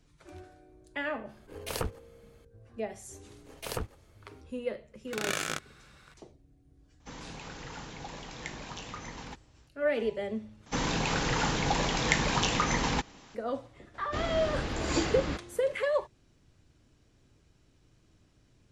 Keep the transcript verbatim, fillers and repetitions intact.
Ow. Yes. He, he likes it. Alrighty then. Go. Ah! Send help!